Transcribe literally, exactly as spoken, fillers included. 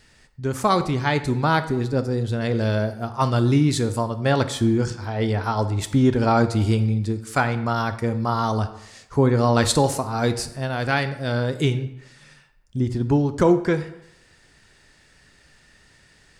De fout die hij toen maakte is dat in zijn hele analyse van het melkzuur, hij haalde die spier eruit, die ging die natuurlijk fijn maken, malen, gooide er allerlei stoffen uit en uiteindelijk uh, in, liet de boel koken.